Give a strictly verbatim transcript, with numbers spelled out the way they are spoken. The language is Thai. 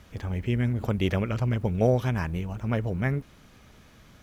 ทำไมพี่แม่งเป็นคนดีแล้วทำไมผมโง่ขนาดนี้วะทำไมผมแม่ง